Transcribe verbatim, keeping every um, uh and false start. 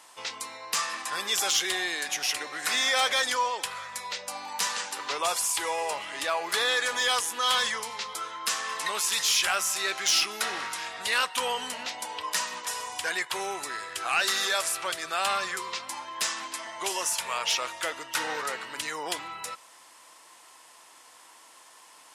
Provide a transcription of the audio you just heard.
Не зажечь уж любви огонек. Было все, я уверен, я знаю, но сейчас я пишу не о том. Далеко вы, а я вспоминаю голос ваш, ах, как дорог мне он.